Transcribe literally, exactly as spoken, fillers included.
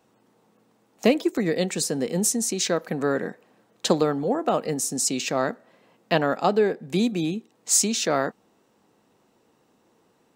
Thank you for your interest in the Instant C Sharp Converter. To learn more about Instant C Sharp and our other V B, C Sharp,